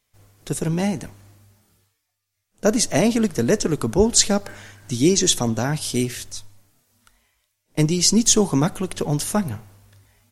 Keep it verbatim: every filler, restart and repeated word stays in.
te vermijden. Dat is eigenlijk de letterlijke boodschap die Jezus vandaag geeft. En die is niet zo gemakkelijk te ontvangen.